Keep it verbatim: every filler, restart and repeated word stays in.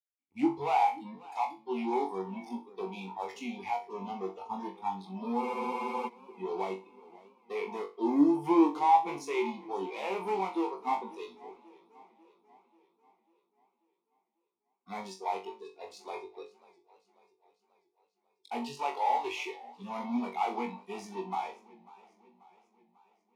You're black, and cops pull you over, and you think that they're being harsh to you, you have to remember it's a hundred times more if you're white. They're, they're overcompensating for you. Everyone's overcompensating for you. And I just like it. I just like it. I just like all this shit. You know what I mean? Like, I went and visited my